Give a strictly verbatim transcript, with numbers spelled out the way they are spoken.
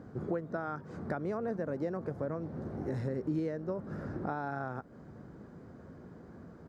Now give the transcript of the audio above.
cincuenta camiones de relleno que fueron eh, yendo a